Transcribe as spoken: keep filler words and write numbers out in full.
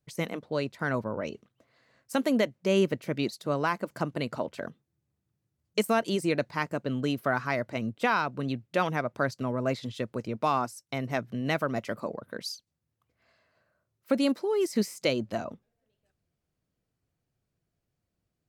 percent employee turnover rate, something that Dave attributes to a lack of company culture. It's a lot easier to pack up and leave for a higher-paying job when you don't have a personal relationship with your boss and have never met your coworkers. For the employees who stayed, though,